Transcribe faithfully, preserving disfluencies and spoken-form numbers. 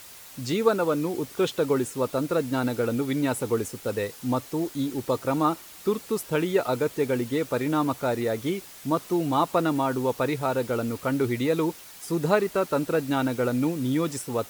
ಜೀವನವನ್ನು ಉತ್ಕೃಷ್ಟಗೊಳಿಸುವ ತಂತ್ರಜ್ಞಾನಗಳನ್ನು ವಿನ್ಯಾಸಗೊಳಿಸುತ್ತದೆ ಮತ್ತು ಈ ಉಪಕ್ರಮ ತುರ್ತು ಸ್ಥಳೀಯ ಅಗತ್ಯಗಳಿಗೆ ಪರಿಣಾಮಕಾರಿಯಾಗಿ ಮತ್ತು ಮಾಪನ ಮಾಡುವ ಪರಿಹಾರಗಳನ್ನು ಕಂಡುಹಿಡಿಯಲು ಸುಧಾರಿತ ತಂತ್ರಜ್ಞಾನಗಳನ್ನು ನಿಯೋಜಿಸುವತ್ತ